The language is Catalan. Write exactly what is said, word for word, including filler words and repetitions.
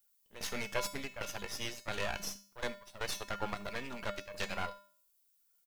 Les unitats militars a les Illes Balears foren posades sota comandament d'un capità general.